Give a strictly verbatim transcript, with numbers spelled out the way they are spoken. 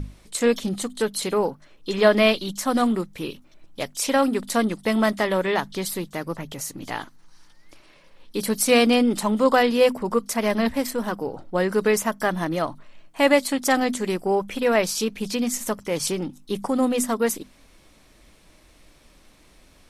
수출 긴축 조치로 일 년에 이천억 루피, 약 칠억 육천육백만 달러를 아낄 수 있다고 밝혔습니다. 이 조치에는 정부 관리의 고급 차량을 회수하고 월급을 삭감하며 해외 출장을 줄이고 필요할 시 비즈니스석 대신 이코노미석을